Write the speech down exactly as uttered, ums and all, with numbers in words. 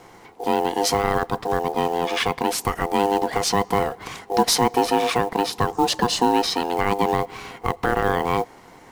Dejiny Izraela, potom máme dejiny Ježiša Krista a dejiny Ducha Svätého. Duch Svätý s Ježišom Kristom úzko súvisí, my nájdeme paralelné